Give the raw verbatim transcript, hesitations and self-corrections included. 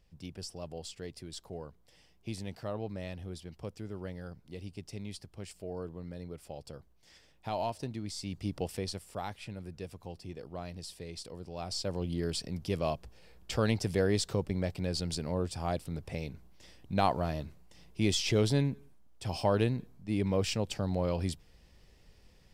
deepest level, straight to his core. He's an incredible man who has been put through the ringer, yet he continues to push forward when many would falter. How often do we see people face a fraction of the difficulty that Ryan has faced over the last several years and give up, turning to various coping mechanisms in order to hide from the pain? Not Ryan. He has chosen to harden the emotional turmoil he's